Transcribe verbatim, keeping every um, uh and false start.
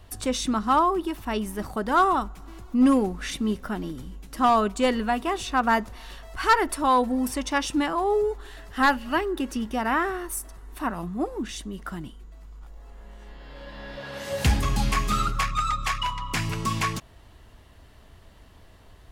چشمه های فیض خدا نوش می کنی تا جلوگر شود پر طاووس چشم او هر رنگ دیگر است فراموش می کنی.